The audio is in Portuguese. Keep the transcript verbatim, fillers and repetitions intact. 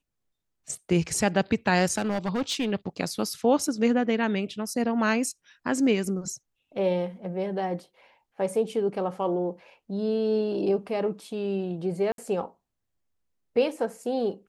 ter que se adaptar a essa nova rotina, porque as suas forças verdadeiramente não serão mais as mesmas. É, é verdade. Faz sentido o que ela falou. E eu quero te dizer assim, ó, pensa assim,